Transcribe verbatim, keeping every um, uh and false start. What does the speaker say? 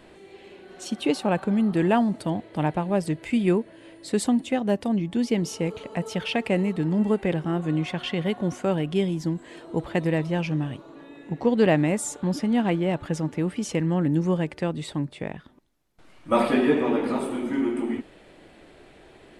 Situé sur la commune de Lahontan, dans la paroisse de Puyo, ce sanctuaire datant du douzième siècle attire chaque année de nombreux pèlerins venus chercher réconfort et guérison auprès de la Vierge Marie. Au cours de la messe, Monseigneur Hayet a présenté officiellement le nouveau recteur du sanctuaire. Marc Hayet, dans la grâce de Dieu, l'autorité.